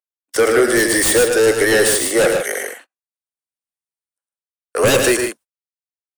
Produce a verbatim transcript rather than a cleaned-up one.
Интерлюдия десятая. Грязь яркая. В этой